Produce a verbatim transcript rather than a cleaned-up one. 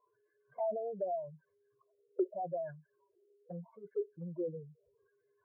Penne down, frittata, and seafood linguine.